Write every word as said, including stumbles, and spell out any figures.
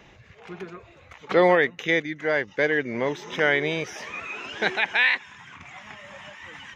Don't worry, kid, you drive better than most Chinese.